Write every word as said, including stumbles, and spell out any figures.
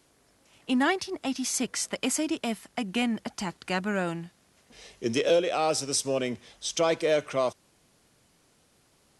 In nineteen eighty-six, the S A D F again attacked Gaborone. In the early hours of this morning, strike aircraft